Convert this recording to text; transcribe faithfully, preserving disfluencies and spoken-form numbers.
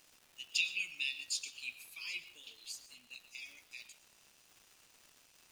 The juggler managed to keep five balls in the air at